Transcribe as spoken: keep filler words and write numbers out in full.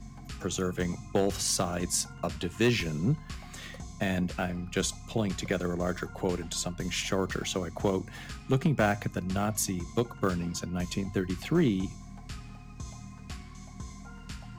preserving both sides of division. And I'm just pulling together a larger quote into something shorter. So I quote, looking back at the Nazi book burnings in nineteen thirty-three,